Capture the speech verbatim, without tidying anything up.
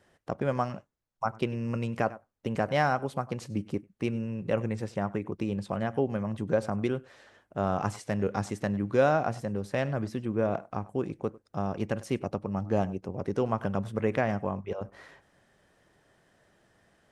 Tapi memang makin meningkat tingkatnya aku semakin sedikitin organisasi yang aku ikutin. Soalnya aku memang juga sambil uh, asisten do- asisten juga, asisten dosen. Habis itu juga aku ikut uh, internship ataupun magang gitu. Waktu itu magang kampus Merdeka yang aku ambil.